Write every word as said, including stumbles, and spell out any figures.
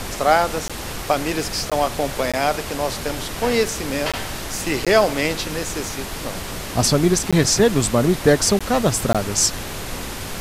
estradas, famílias que estão acompanhadas, que nós temos conhecimento se realmente necessitam ou não. As famílias que recebem os marmitex são cadastradas.